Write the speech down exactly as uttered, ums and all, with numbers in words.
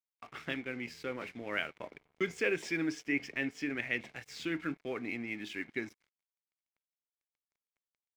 I'm going to be so much more out of pocket. Good set of cinema sticks and cinema heads are super important in the industry because